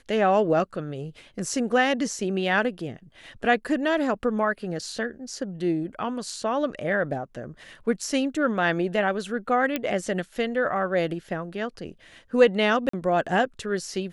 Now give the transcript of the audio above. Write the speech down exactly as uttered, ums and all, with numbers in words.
They all welcomed me and seemed glad to see me out again, but I could not help remarking a certain subdued, almost solemn air about them, which seemed to remind me that I was regarded as an offender already found guilty, who had now been brought up to receive